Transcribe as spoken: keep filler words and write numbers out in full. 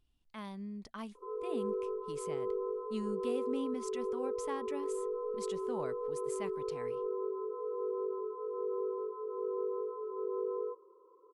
And I think, he said, you gave me Mister Thorpe's address? Mister Thorpe was the secretary.